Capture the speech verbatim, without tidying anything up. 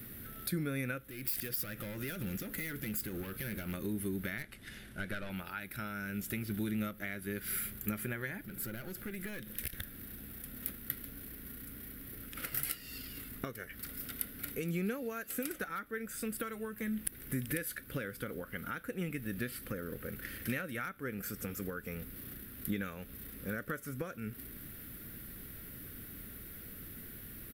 Two million updates, just like all the other ones. Okay, everything's still working. I got my Uvu back. I got all my icons. Things are booting up as if nothing ever happened. So that was pretty good. Okay. And you know what? As soon as the operating system started working, the disc player started working. I couldn't even get the disc player open. Now the operating system's working, you know, and I pressed this button.